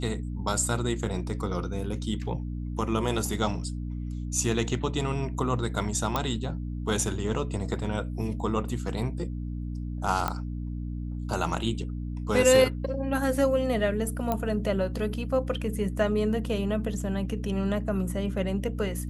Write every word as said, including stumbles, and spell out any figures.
que va a estar de diferente color del equipo. Por lo menos, digamos, si el equipo tiene un color de camisa amarilla, pues el líbero tiene que tener un color diferente a, a la amarilla. Puede Pero ser, eso no los hace vulnerables como frente al otro equipo, porque si están viendo que hay una persona que tiene una camisa diferente, pues